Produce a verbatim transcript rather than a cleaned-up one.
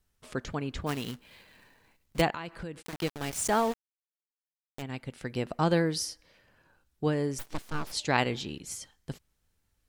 for twenty twenty, that I could forgive myself and I could forgive others, was the five strategies. The